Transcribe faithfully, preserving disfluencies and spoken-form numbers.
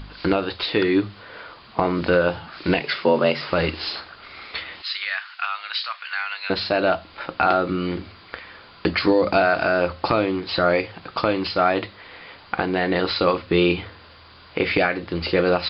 another two on the next four base plates. So yeah, uh, I'm going to stop it now, and I'm going to set up um, a draw, uh, a clone, sorry, a clone side, and then it'll sort of be, if you added them together, that's